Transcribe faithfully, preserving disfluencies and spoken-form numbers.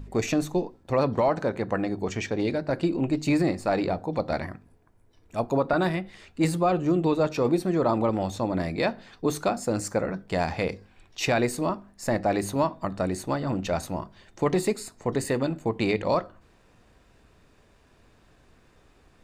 Questions को थोड़ा broad करके पढ़ने की कोशिश करिएगा ताकि उनकी चीज़ें सारी आपको पता रहें। आपको बताना है कि इस बार जून दो हज़ार चौबीस में जो रामगढ़ महोत्सव मनाया गया उसका संस्करण क्या है, छियालीसवां, सैंतालीसवां, अड़तालीसवां या उनचासवां, छियालीस, सैंतालीस, अड़तालीस और